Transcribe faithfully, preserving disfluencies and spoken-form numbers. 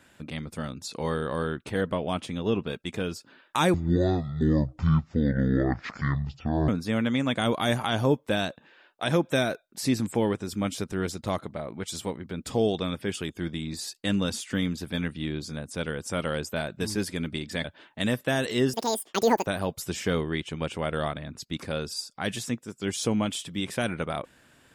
Game of Thrones or or care about watching a little bit, because I want more people to watch Game of Thrones. You know what I mean? Like I, I I hope that I hope that season four, with as much that there is to talk about, which is what we've been told unofficially through these endless streams of interviews and et cetera, et cetera, is that this mm-hmm. is going to be exact. And if that is the case, I do hope that, that helps the show reach a much wider audience, because I just think that there's so much to be excited about.